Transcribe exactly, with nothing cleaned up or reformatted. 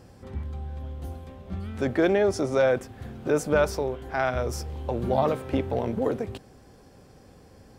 The good news is that this vessel has a lot of people on board that